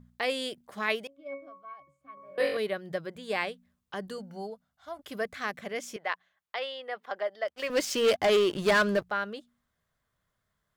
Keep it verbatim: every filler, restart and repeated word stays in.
ꯑꯩ ꯈ꯭ꯋꯥꯏꯗꯒꯤ ꯑꯐꯕ ꯁꯥꯟꯅꯔꯣꯏ ꯑꯣꯏꯔꯝꯗꯕꯗꯤ ꯌꯥꯏ, ꯑꯗꯨꯕꯨ ꯍꯧꯈꯤꯕ ꯊꯥ ꯈꯔꯁꯤꯗ ꯑꯩꯅ ꯐꯒꯠꯂꯛꯂꯤꯕꯁꯤ ꯑꯩ ꯌꯥꯝꯅ ꯄꯥꯝꯃꯤ꯫